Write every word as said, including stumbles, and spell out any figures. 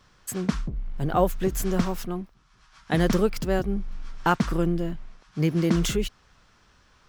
Ein Aufblitzen der Hoffnung, ein Erdrücktwerden, Abgründe, neben denen schüchtern